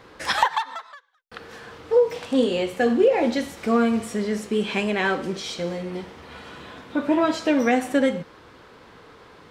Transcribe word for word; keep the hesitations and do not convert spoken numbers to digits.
Okay, so we are just going to just be hanging out and chilling for pretty much the rest of the